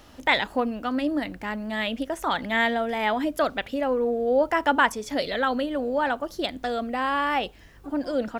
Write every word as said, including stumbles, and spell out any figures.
แต่ละคนก็ไม่เหมือนกันไงพี่ก็สอนงานเราแล้วให้จดแบบที่เรารู้กากบาทเฉยๆแล้วเราไม่รู้อะเราก็เขียนเติมได้คนอื่นเขา